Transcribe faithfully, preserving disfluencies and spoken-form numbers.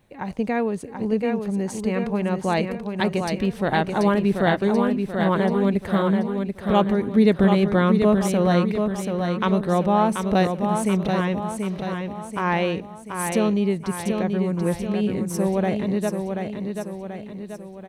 I think I was I living I was, from this standpoint of like, I get to be forever. I want to be for everyone. I want to be for I want everyone to come. Everyone to come. But I'll br- read a Brene Brown book, so like, so like, I'm a girl boss, but at the same time, at the same time, I still needed to keep everyone with me, and so what I ended up, what I ended up, what I ended up, what I